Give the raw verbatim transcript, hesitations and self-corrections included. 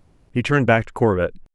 He turned back to Corbett.